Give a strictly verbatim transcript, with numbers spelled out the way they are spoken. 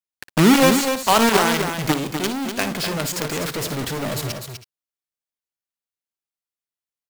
online punkt de. Dankeschön ans Z D F, dass wir die Töne aus dem